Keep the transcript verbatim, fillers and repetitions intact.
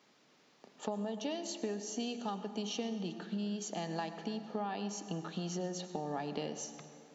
For mergers, we'll see competition decrease and likely price increases for riders.